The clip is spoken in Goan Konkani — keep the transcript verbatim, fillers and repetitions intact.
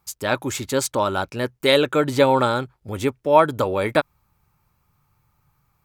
रस्त्याकुशीच्या स्टॉलांतल्या तेलकट जेवणान म्हजें पोट धवळटा.